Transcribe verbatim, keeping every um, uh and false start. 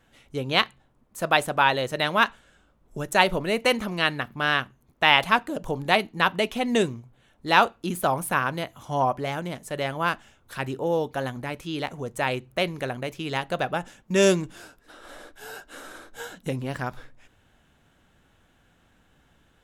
อย่างเงี้ยสบายๆเลยแสดงว่าหัวใจผมไม่ได้เต้นทำงานหนักมากแต่ถ้าเกิดผมได้นับได้แค่หนึ่งแล้วอีสอง สามเนี่ยหอบแล้วเนี่ยแสดงว่าคาร์ดิโอกำลังได้ที่และหัวใจเต้นกำลังได้ที่แล้วก็แบบว่าหนึ่งอย่างเงี้ยครับ